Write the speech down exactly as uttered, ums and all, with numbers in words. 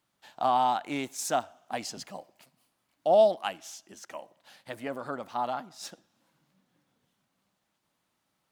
Uh, it's uh, ice is cold. All ice is cold. Have you ever heard of hot ice?